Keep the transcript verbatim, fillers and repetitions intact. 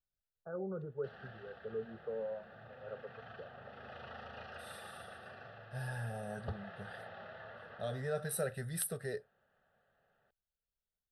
È uno di questi due, te lo dico in maniera proprio schietta. Eh, dunque. Allora, mi viene da pensare che visto che